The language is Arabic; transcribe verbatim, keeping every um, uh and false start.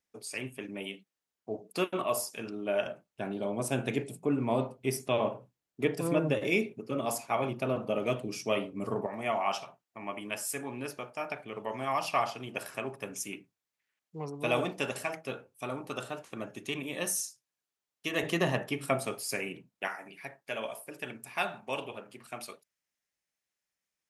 وتسعين في المية، وبتنقص ال يعني لو مثلا انت جبت في كل المواد A ستار، جبت في مادة مم. A بتنقص حوالي ثلاث درجات وشوية من أربعمية وعشرة. هما بينسبوا النسبة بتاعتك ل أربعمية وعشرة عشان يدخلوك تنسيق. فلو مظبوط. انت دخلت فلو انت دخلت مادتين اي اس، كده كده هتجيب خمسة وتسعين، يعني حتى لو قفلت الامتحان برضه هتجيب خمسة وتسعين.